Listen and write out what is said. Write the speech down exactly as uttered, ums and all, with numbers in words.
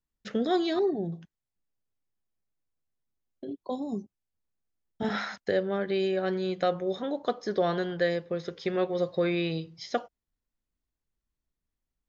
정강이야. 그니까. 아, 내 말이, 아니, 나 뭐 한 것 같지도 않은데 벌써 기말고사 거의 시작,